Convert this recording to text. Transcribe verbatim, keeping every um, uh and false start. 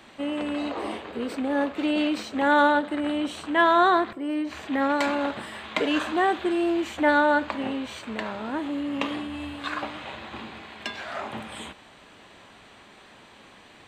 कृष्ण कृष्ण कृष्ण कृष्ण कृष्ण कृष्ण कृष्ण है।